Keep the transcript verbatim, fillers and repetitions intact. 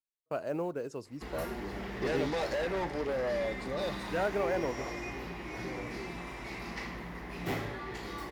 Enno, der ist aus Wiesbaden. Ja, nochmal Enno, Bruder, klar. Ja, genau, Enno.